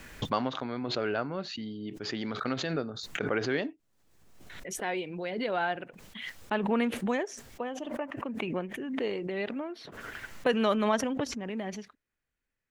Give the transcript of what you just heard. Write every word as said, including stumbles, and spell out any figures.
vamos, comemos, hablamos y pues seguimos conociéndonos. ¿Te parece bien? Está bien, voy a llevar alguna... Inf- voy, a, voy a ser franca contigo antes de, de vernos. Pues no, no va a ser un cuestionario ni nada, es